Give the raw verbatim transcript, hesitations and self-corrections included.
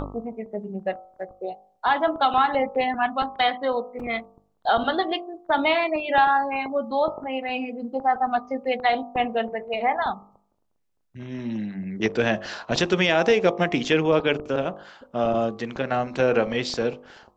किसी चीज से भी नहीं कर सकते हैं। आज हम कमा लेते हैं, हमारे पास पैसे होते हैं, अ, मतलब लेकिन समय नहीं रहा है, वो दोस्त नहीं रहे हैं जिनके साथ हम अच्छे से टाइम स्पेंड कर सके, है ना। हम्म, ये तो है। अच्छा, तुम्हें याद है एक अपना टीचर हुआ करता था, अ, जिनका नाम था रमेश सर।